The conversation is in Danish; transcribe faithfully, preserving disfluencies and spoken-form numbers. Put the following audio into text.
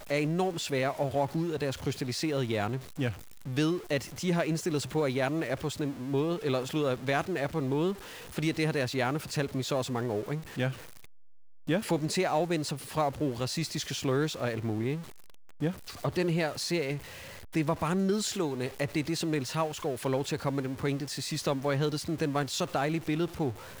er enormt svære at rokke ud af deres krystalliserede hjerne. Ja. Ved at de har indstillet sig på, at hjernen er på sådan en måde, eller slået, at verden er på en måde, fordi at det har deres hjerne fortalt dem i så og så mange år, ikke? Ja. Ja. Få dem til at afvende sig fra at bruge racistiske slurs og alt muligt, ikke? Ja. Og den her serie, det var bare nedslående, at det er det, som Niels Hausgaard får lov til at komme med den pointe til sidst om, hvor jeg havde det sådan, den var en så dejlig billede på